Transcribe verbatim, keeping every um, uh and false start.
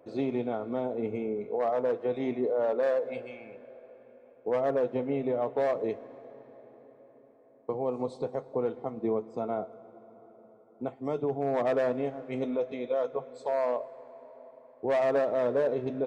جزيل نعمائه وعلى جليل آلائه وعلى جميل عطائه، فهو المستحق للحمد والثناء. نحمده على نعمه التي لا تحصى وعلى آلائه التي